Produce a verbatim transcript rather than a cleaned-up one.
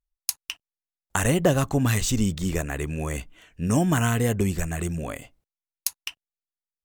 Arendaga kũmahe ciringi igana rĩmwe, no mararĩ andũ igana rĩmwe.